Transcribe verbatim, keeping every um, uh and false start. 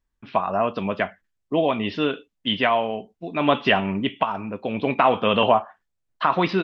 法，然后怎么讲？如果你是比较不那么讲一般的公众道德的话，它会是